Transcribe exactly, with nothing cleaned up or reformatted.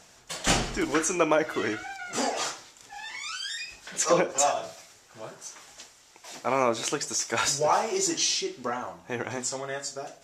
Dude, what's in the microwave? It's oh, God. What? I don't know, it just looks disgusting. Why is it shit brown? Hey, right? Can someone answer that?